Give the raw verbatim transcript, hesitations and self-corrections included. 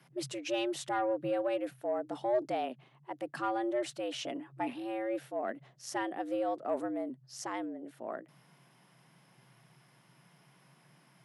Mister James Starr will be awaited for the whole day at the Colander Station by Harry Ford, son of the old overman Simon Ford.